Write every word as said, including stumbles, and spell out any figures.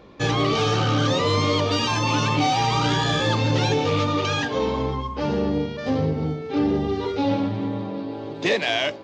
Dinner